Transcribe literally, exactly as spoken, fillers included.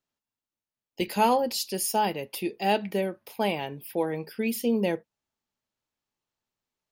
The college decided to ebb their plan for increasing their